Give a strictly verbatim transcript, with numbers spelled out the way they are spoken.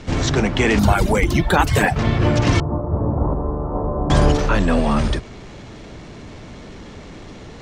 who's gonna get in my way. You got that? I know I'm